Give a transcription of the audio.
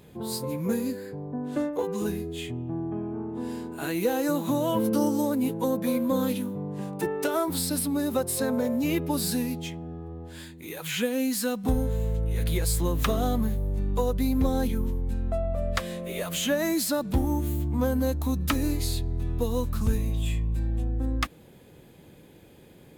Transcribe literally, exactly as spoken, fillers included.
з німих облич, а я його в долоні обіймаю. Ти там все змива, це мені позич. Я вже й забув, як я словами обіймаю. Я вже й забув, мене кудись поклич.